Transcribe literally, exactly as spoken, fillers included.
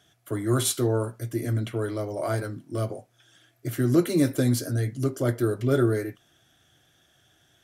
for your store at the inventory level, item level. If you're looking at things and they look like they're obliterated,